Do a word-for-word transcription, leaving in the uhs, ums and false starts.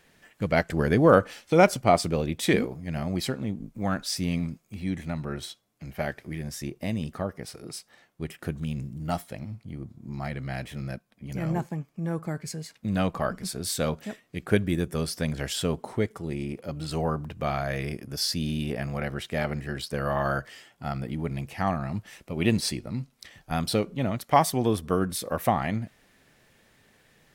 go back to where they were. So that's a possibility too. You know, we certainly weren't seeing huge numbers. In fact, we didn't see any carcasses, which could mean nothing. You might imagine that, you know. Yeah, nothing. No carcasses. No carcasses. So yep. It could be that those things are so quickly absorbed by the sea and whatever scavengers there are um, that you wouldn't encounter them. But we didn't see them. Um, so, you know, it's possible those birds are fine.